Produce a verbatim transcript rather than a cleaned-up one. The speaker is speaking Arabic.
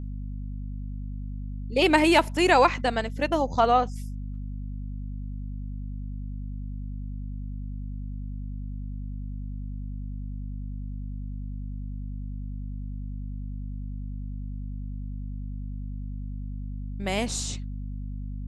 ليه؟ ما هي فطيرة واحدة، ما نفردها وخلاص. ماشي.